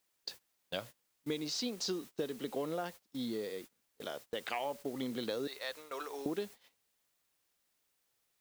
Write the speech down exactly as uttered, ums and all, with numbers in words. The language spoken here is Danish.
Ja. Men i sin tid, da det blev grundlagt i, eller da Graverboligen blev lavet i atten nul otte,